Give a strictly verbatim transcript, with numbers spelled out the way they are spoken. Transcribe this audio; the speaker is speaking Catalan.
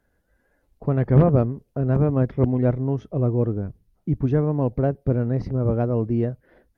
Quan acabàvem, anàvem a remullar-nos a la gorga i pujàvem al prat per enèsima vegada al dia